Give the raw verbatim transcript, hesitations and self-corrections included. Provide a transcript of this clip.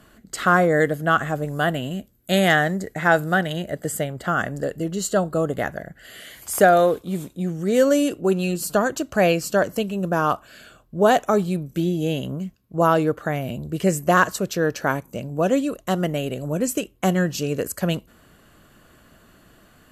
tired of not having money and have money at the same time. They just don't go together. So you you really, when you start to pray, start thinking about what are you being while you're praying, because that's what you're attracting. What are you emanating? What is the energy that's coming